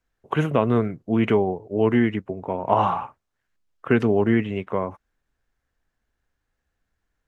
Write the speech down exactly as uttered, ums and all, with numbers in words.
그래서 나는 오히려 월요일이 뭔가, 아, 그래도 월요일이니까